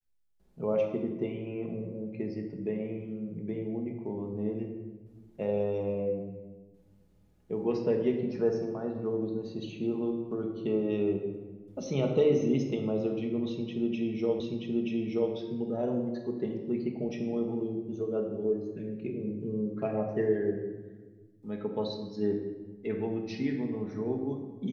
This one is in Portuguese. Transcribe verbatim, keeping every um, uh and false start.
Eu acho que ele tem um, um quesito bem, bem único nele. Eu gostaria que tivessem mais jogos nesse estilo, porque assim, até existem, mas eu digo no sentido de jogos, sentido de jogos que mudaram muito com o tempo e que continuam evoluindo com os jogadores, tem um, que- um, um caráter, como é que eu posso dizer, evolutivo no jogo